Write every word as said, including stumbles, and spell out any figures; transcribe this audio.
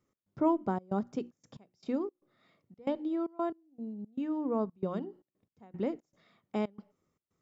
Probiotics Capsule, Daneuron Neurobion Tablets, and